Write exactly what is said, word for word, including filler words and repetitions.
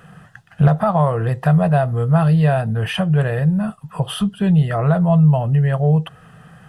La parole est à Madame Marie-Anne Chapdelaine, pour soutenir l'amendement numéro